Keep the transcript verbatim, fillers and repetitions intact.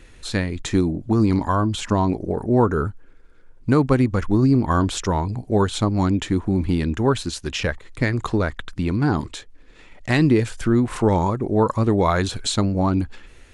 say, to William Armstrong or order, nobody but William Armstrong or someone to whom he endorses the check can collect the amount. And if through fraud or otherwise someone